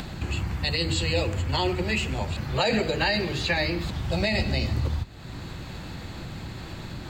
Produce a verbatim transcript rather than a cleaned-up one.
and N C Os, non-commissioned officers. Later, the name was changed the Minutemen.